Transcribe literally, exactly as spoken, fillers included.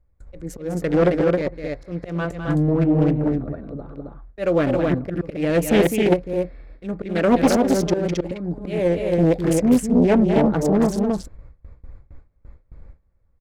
episodios anteriores, creo que son temas muy, muy, muy buenos, ¿verdad? Pero bueno, bueno, lo que quería decir es que en los primeros episodios yo, yo le conté que hace unos tiempo, hace unos, unos